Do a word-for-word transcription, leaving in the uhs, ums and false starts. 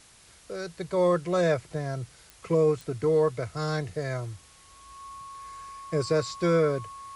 Uh, the guard left and closed the door behind him. As I stood